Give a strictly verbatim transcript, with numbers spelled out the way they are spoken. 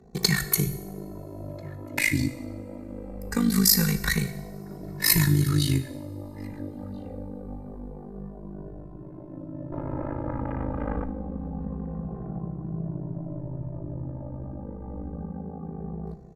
écartez. Puis, quand vous serez prêt, fermez vos yeux.